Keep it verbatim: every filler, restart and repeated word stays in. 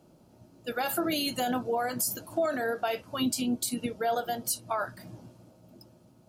The referee then awards the corner by pointing to the relevant arc.